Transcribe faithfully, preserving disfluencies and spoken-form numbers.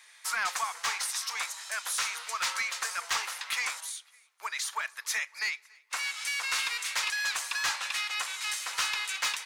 Sound vibrates the streets. M Cs wanna beef, then I play for keeps. When they sweat the technique.